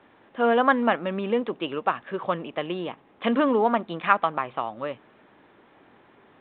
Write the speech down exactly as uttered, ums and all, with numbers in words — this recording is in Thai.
เธอแล้วมันมันมันมีเรื่องจุกจิกรู้ป่ะคือคนอิตาลีอ่ะฉันเพิ่งรู้ว่ามันกินข้าวตอนบ่ายสองเว้ย